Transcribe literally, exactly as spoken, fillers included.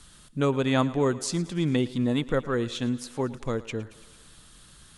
Nobody on board seemed to be making any preparations for departure.